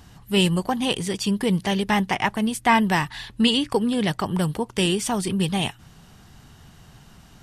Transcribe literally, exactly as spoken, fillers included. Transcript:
về mối quan hệ giữa chính quyền Taliban tại Afghanistan và Mỹ cũng như là cộng đồng quốc tế sau diễn biến này ạ?